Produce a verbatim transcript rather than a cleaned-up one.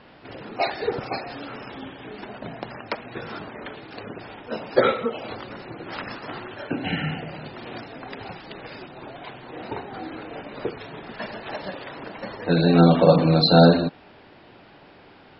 لازلنا نقرأ المسائل